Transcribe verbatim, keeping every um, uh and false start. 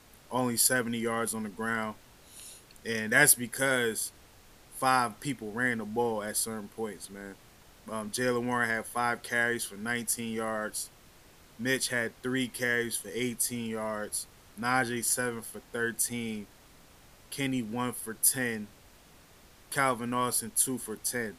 only seventy yards on the ground. And that's because five people ran the ball at certain points, man. Um, Jaylen Warren had five carries for nineteen yards. Mitch had three carries for eighteen yards. Najee seven for thirteen. Kenny one for ten. Calvin Austin two for ten.